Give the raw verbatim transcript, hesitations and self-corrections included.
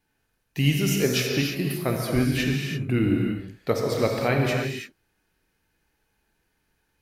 Dieses entspricht dem französischen "deux", das aus lat.